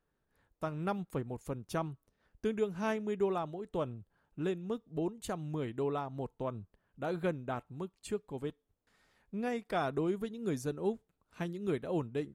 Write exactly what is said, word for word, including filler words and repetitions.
tăng năm phẩy một phần trăm, tương đương hai mươi đô la mỗi tuần, lên mức bốn trăm mười đô la một tuần, đã gần đạt mức trước Covid. Ngay cả đối với những người dân Úc hay những người đã ổn định